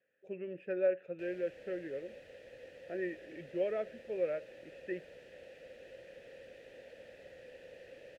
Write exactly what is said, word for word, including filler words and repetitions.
okuduğum şeyler kadarıyla söylüyorum. Hani coğrafik olarak işte